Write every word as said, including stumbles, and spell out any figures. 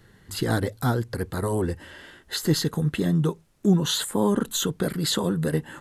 pronunciare altre parole, stesse compiendo uno sforzo per risolvere